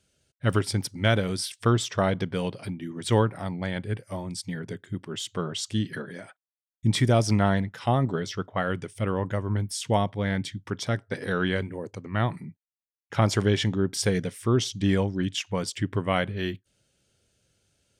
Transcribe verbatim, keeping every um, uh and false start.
ever since Meadows first tried to build a new resort on land it owns near the Cooper Spur ski area. In two thousand nine, Congress required the federal government swap land to protect the area north of the mountain. Conservation groups say the first deal reached was to provide a